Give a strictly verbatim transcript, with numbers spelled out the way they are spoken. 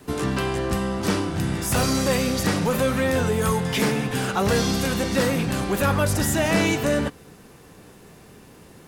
Sundays, well, they're really okay. I live through the day without much to say, then